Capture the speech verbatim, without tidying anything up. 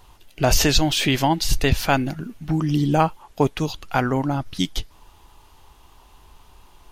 La saison suivante, Stéphane Boulila retourne à l'Olympique.